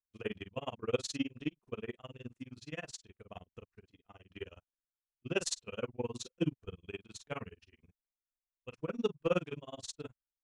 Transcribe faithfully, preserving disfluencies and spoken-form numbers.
Lady Barbara seemed equally unenthusiastic about the pretty idea. Leicester was openly discouraging. But when the burgomaster